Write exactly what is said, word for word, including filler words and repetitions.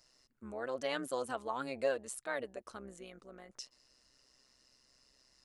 Mortal damsels have long ago discarded the clumsy implement.